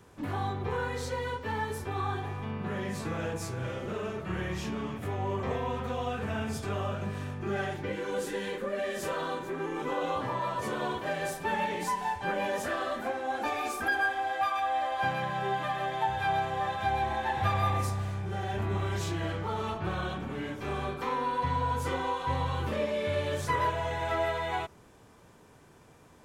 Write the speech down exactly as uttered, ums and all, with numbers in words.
Come worship as one. Raise glad celebration for all God has done. Let music resound through the halls of this place. Resound through this place. Let worship abound with the cause of Israel.